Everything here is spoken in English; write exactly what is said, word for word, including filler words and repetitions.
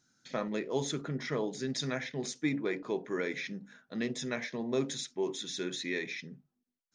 The family also controls International Speedway Corporation and International Motorsports Association.